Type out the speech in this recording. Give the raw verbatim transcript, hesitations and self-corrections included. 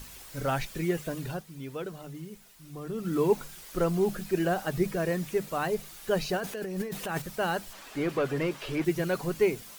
राष्ट्रीय संघात निवड व्हावी म्हणून लोक प्रमुख क्रीडा अधिकाऱ्यांचे पाय कशा तऱ्हेने चाटतात ते बघणे खेदजनक होते.